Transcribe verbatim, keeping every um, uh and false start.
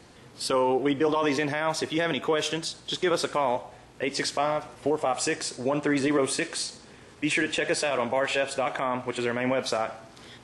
So we build all these in-house. If you have any questions, just give us a call, eight six five, four five six, one three zero six. Be sure to check us out on bar chefs dot com, which is our main website.